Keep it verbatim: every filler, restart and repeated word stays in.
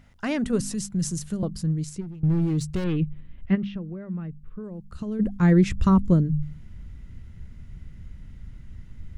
I am to assist Missus Phillips in receiving New Year's Day, and shall wear my pearl-colored Irish poplin.